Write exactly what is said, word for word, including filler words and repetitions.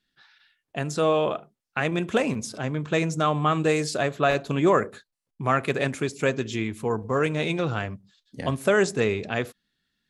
And so I'm in planes. I'm in planes now. Mondays, I fly to New York, market entry strategy for Boehringer Ingelheim. Yeah. On Thursday, I